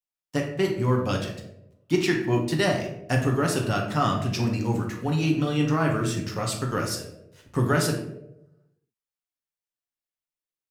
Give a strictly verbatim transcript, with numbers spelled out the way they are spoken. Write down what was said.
that fit your budget. Get your quote today at Progressive dot com to join the over twenty-eight million drivers who trust Progressive. Progressive